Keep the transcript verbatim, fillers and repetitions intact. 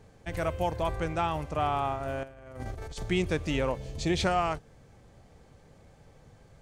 anche il rapporto up and down tra eh, spinta e tiro. Si riesce a